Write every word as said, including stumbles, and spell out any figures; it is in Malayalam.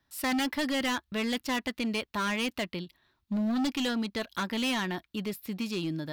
സനഘഗര വെള്ളച്ചാട്ടത്തിന്റെ താഴേത്തട്ടിൽ മൂന്ന് കിലോമീറ്റർ അകലെയാണ് ഇത് സ്ഥിതി ചെയ്യുന്നത്.